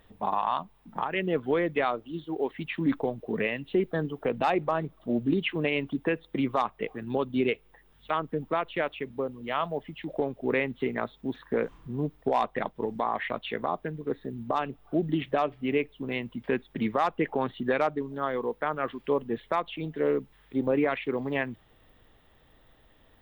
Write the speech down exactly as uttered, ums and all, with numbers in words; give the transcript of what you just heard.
ba, are nevoie de avizul Oficiului Concurenței pentru că dai bani publici unei entități private, în mod direct. S-a întâmplat ceea ce bănuiam, Oficiul Concurenței ne-a spus că nu poate aproba așa ceva pentru că sunt bani publici dați direct unei entități private, considerat de Uniunea Europeană ajutor de stat și intră Primăria și România în